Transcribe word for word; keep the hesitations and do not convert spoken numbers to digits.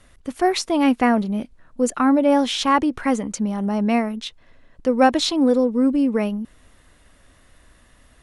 The first thing I found in it was Armadale's shabby present to me on my marriage, the rubbishing little ruby ring.